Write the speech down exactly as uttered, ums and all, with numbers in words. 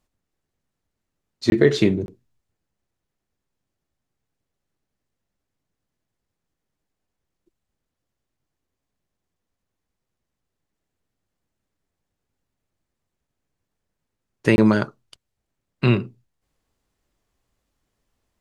Divertido. Tem uma. Hum,